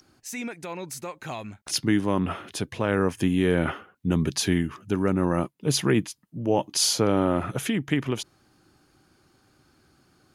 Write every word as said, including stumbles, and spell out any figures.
See mcdonalds dot com. Let's move on to Player of the Year number two, the runner-up. Let's read what uh, a few people have